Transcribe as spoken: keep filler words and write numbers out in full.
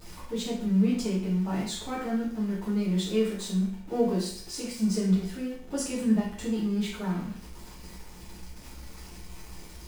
which had been retaken by a squadron under Cornelis Evertsen, August sixteen seventy-three, was given back to the English crown.